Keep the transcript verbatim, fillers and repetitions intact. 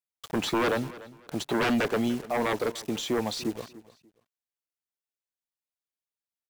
consideren que ens trobem de camí a una altra extinció massiva.